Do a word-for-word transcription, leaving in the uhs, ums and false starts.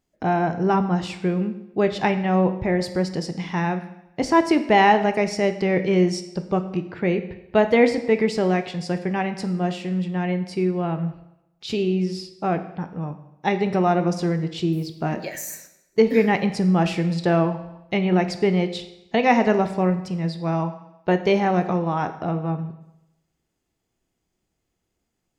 uh, La Mushroom, which I know Paris Brest doesn't have. It's not too bad. Like I said, there is the buckwheat crepe, but there's a bigger selection. So if you're not into mushrooms, you're not into um, cheese, uh, not well, I think a lot of us are into cheese, but yes. If you're not into mushrooms though, and you like spinach, I think I had the La Florentine as well, but they have like a lot of um